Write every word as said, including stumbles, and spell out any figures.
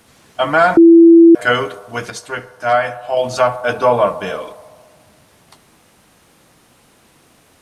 A man in a coat with a striped tie holds up a dollar bill.